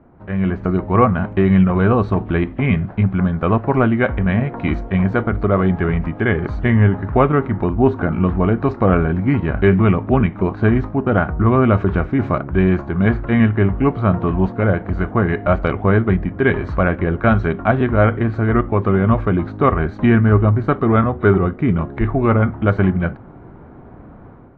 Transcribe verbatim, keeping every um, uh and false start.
en el Estadio Corona, en el novedoso Play-In implementado por la Liga M X en esta apertura veinte veintitrés, en el que cuatro equipos buscan los boletos para la liguilla. El duelo único se disputará luego de la fecha FIFA de este mes, en el que el Club Santos buscará que se juegue hasta el jueves veintitrés para que alcancen a llegar el zaguero ecuatoriano Félix Torres y el mediocampista peruano Pedro Aquino, que jugarán las eliminatorias.